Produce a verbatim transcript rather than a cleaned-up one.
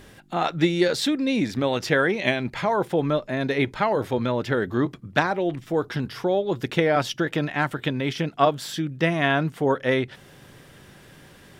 Uh, the uh, Sudanese military and powerful mil- and a powerful military group battled for control of the chaos-stricken African nation of Sudan for a